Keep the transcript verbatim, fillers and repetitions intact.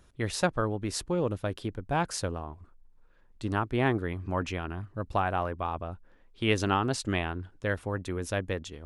Your supper will be spoiled if I keep it back so long." "Do not be angry, Morgiana," replied Ali Baba. "He is an honest man, therefore do as I bid you."